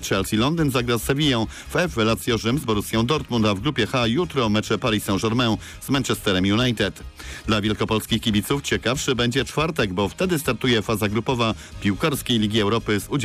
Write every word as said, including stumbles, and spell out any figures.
Chelsea Londyn zagra z Sevillą, w F Lazio Rzym z Borussią Dortmund, a w grupie H jutro mecze Paris Saint-Germain z Manchesterem United. Dla wielkopolskich kibiców ciekawszy będzie czwartek, bo wtedy startuje faza grupowa piłkarskiej Ligi Europy z udziałem